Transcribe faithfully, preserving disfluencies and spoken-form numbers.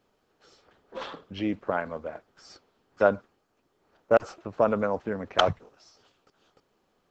g prime of x. That, that's the fundamental theorem of calculus.